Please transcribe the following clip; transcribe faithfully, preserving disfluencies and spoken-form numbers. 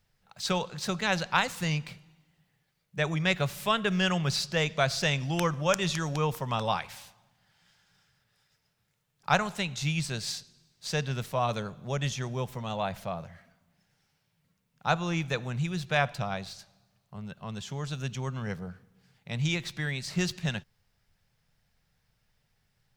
So, so guys, I think that we make a fundamental mistake by saying, Lord, what is your will for my life? I don't think Jesus said to the Father, what is your will for my life, Father? I believe that when he was baptized on the, on the shores of the Jordan River and he experienced his Pentecost,